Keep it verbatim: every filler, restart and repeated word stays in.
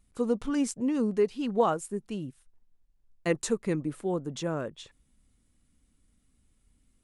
for the police knew that he was the thief, and took him before the judge.